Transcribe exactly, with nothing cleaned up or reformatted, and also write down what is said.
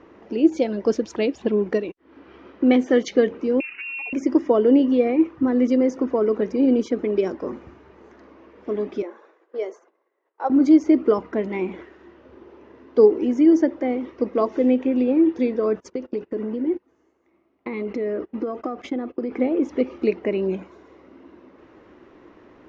Please channel को subscribe ज़रूर करें। मैं सर्च करती हूँ, किसी को फॉलो नहीं किया है, मान लीजिए मैं इसको फॉलो करती हूँ, यूनिसेफ इंडिया को फॉलो किया, यस। अब मुझे इसे ब्लॉक करना है तो इजी हो सकता है। तो ब्लॉक करने के लिए थ्री डॉट्स पे क्लिक करूँगी मैं एंड ब्लॉक का ऑप्शन आपको दिख रहा है, इस पर क्लिक करेंगे।